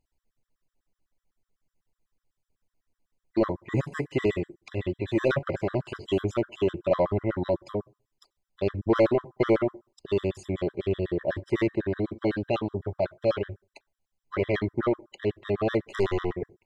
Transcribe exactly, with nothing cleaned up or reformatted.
No, fíjate que eh, yo soy de las personas que piensa que el trabajo remoto es bueno, pero eh, si, eh, hay que tener en cuenta muchos factores. Por ejemplo, el tema de que